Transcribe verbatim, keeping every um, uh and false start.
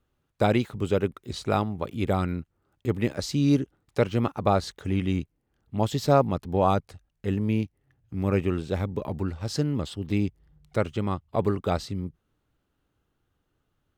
تاریخ بزرگ اسلام و ایران، ابن اثیر، ترجمہ عباس خلیلی، موسسہ مطبوعات علمی، مروج الذهب ابو الحسن مسعودی، ترجمہ ابوالقاسم